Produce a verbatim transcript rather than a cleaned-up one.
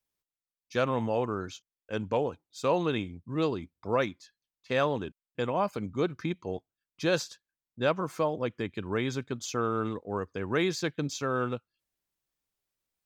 General Motors, and Boeing. So many really bright, talented, and often good people just never felt like they could raise a concern, or if they raised a concern,